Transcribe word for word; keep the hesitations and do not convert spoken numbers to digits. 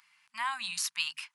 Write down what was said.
Now you speak.